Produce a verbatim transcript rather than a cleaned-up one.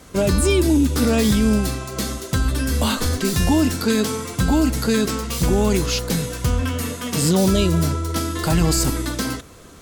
В родимом краю. Ах ты, горькая, горькая горюшка, заунывно колеса